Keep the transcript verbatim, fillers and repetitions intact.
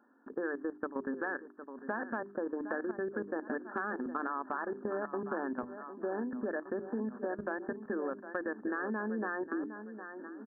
Irresistible Desserts. Start by saving thirty-three percent with Prime on all body care and candles. Then get a fifteen step bunch of tulips for just nine ninety-nine each.